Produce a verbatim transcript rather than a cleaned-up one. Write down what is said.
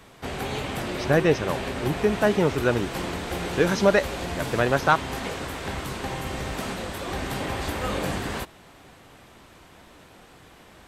市内電車の運転体験をするために豊橋までやってまいりました。